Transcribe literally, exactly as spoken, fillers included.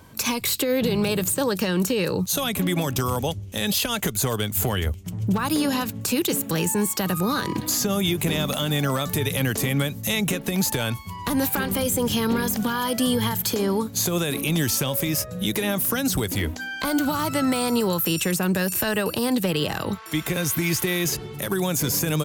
Textured and made of silicone, too. So I can be more durable and shock absorbent for you. Why do you have two displays instead of one? So you can have uninterrupted entertainment and get things done. And the front-facing cameras, why do you have two? So that in your selfies, you can have friends with you. And why the manual features on both photo and video? Because these days, everyone's a cinema